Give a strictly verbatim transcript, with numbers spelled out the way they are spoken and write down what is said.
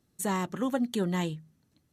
già Lưu Vân Kiều này.